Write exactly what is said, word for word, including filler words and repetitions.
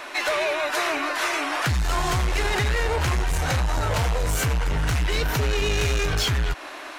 Doğum günün kutlu olsun. Repeat.